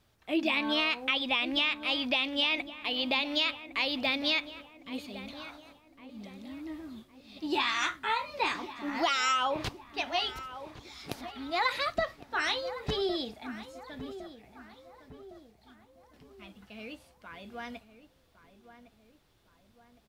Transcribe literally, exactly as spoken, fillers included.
Aidannya, Aidannya, Aidannya, Aidannya, Aidannya. I say no. No, no, no. Yeah, I know. Wow. Can't wait. So I'm gonna have to find these. And this is gonna be so pretty. I think I already spotted one.